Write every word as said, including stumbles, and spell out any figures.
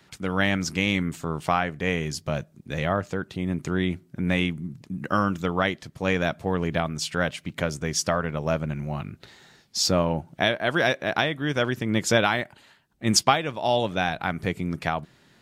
the Rams game for five days, but they are thirteen and three, and they earned the right to play that poorly down the stretch because they started eleven and one. So every I, I agree with everything Nick said. I, in spite of all of that, I'm picking the Cowboys.